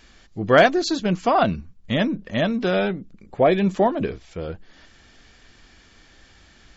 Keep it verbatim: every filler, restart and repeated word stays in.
Well, Brad, this has been fun and and uh, quite informative. Uh,